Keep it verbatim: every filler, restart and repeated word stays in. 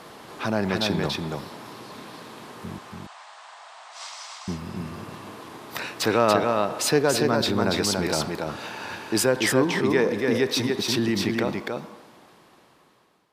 하나님의, 하나님의 진노. 제가, 제가 세 가지만 질문하겠습니다. Is that true? 이게, 이게, 이게, 이게 진리입니까?